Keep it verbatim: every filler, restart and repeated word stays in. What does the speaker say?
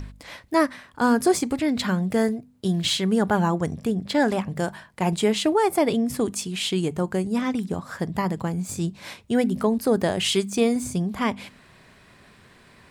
那呃，作息不正常跟饮食没有办法稳定，这两个感觉是外在的因素，其实也都跟压力有很大的关系。因为你工作的时间形态